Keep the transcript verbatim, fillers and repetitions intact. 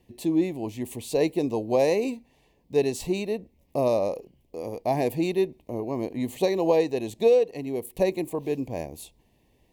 two evils. You've forsaken the way that is heated. Uh, uh, I have heeded. Uh, wait a minute. You've forsaken the way that is good, and you have taken forbidden paths.